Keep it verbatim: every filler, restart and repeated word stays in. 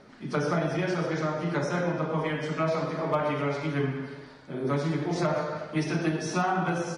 I to jest koniec wiersza, zwierzę nam kilka sekund, to powiem, przepraszam tych o bardziej wrażliwym, wrażliwych uszach. Niestety sam bez